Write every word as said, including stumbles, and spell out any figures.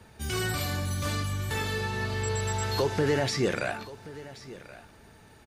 Cope de la Sierra.